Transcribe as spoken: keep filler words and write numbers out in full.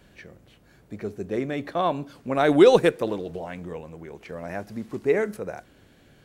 insurance. Because the day may come when I will hit the little blind girl in the wheelchair, and I have to be prepared for that.